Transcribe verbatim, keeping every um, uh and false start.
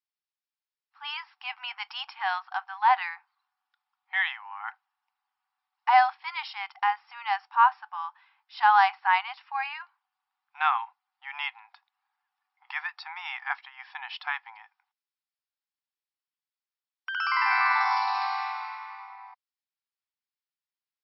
Please give me the details of the letter. Here you are. I'll finish it as soon as possible. Shall I sign it for you? No, you needn't. Give it to me after you finish typing it.